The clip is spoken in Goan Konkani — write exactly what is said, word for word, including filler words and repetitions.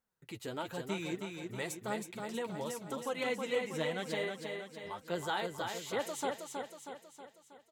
किचनाखातीर मेस्तान कितले मस्त पर्याय दिले डिझायनाचे. म्हाका जाय तशेंच आसात.